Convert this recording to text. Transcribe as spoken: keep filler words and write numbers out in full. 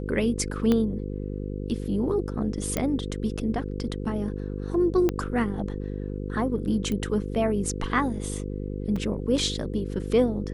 Great Queen, if you will condescend to be conducted by a humble crab, I will lead you to a fairy's palace, and your wish shall be fulfilled.